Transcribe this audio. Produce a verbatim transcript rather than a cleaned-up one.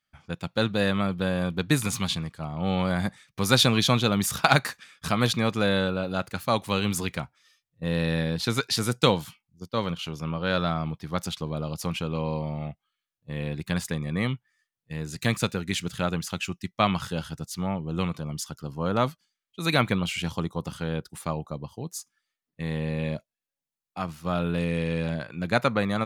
לטפל בביזנס מה שנקרא, הוא פוזיישן ראשון של המשחק, חמש שניות להתקפה, הוא כבר עם זריקה, שזה, שזה טוב, זה טוב, אני חושב, זה מראה על המוטיבציה שלו ועל הרצון שלו להיכנס לעניינים, זה כן קצת הרגיש בתחילת המשחק שהוא טיפה מכריח את עצמו, ולא נותן למשחק לבוא אליו, שזה גם כן משהו שיכול לקרות אחרי תקופה ארוכה בחוץ, אבל נגעת בעניין